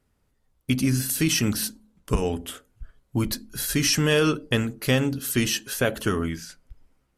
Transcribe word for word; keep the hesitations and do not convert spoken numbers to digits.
It is fishing port, with fishmeal and canned fish factories.